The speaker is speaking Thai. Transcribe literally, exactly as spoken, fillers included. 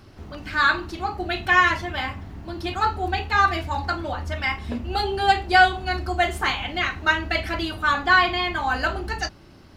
มึงถามคิดว่ากูไม่กล้าใช่ไหมมึงคิดว่ากูไม่กล้าไปฟ้องตำรวจใช่ไหมมึงเงินยืมเงินกูเป็นแสนเนี่ยมันเป็นคดีความได้แน่นอนแล้วมึงก็จะ